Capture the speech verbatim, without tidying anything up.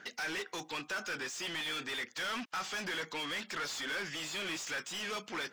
aller au contact des six millions d'électeurs afin de les convaincre sur leur vision législative pour les